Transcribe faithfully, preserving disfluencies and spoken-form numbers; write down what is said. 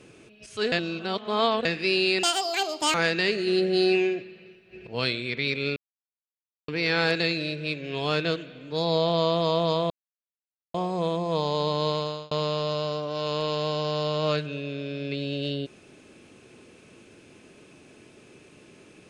صراط الذين عليهم غير المغضوب عليهم ولا الضالين.